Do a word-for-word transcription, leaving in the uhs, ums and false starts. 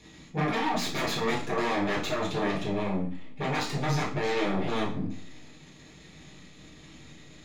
We cannot space or eat the room by Tuesday afternoon. He has to visit Maria in Hayden.